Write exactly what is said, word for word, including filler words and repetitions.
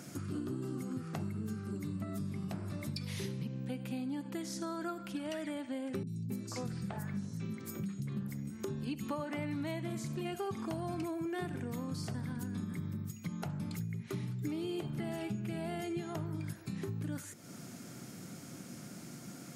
Mi pequeño tesoro quiere ver cosas y por él me despliego como una rosa. Mi pequeño trocito.